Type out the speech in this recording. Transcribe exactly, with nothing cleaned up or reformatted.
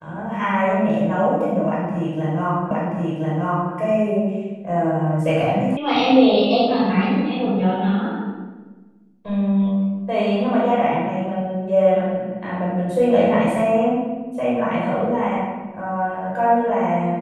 Đó, hai á, mẹ nấu cái đồ ăn thiệt là ngon, ăn thiệt là ngon, cái ờ, sẽ cảm thấy Nhưng mà em thì em thoải mái nhưng mà em còn nhớ nó. ừm, thì nhưng mà giai đoạn này mình về mình à, mình mình suy nghĩ lại xem xem lại thử là ờ, coi như là